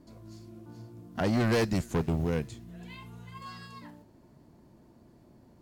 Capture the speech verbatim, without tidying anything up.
Are you ready for the word?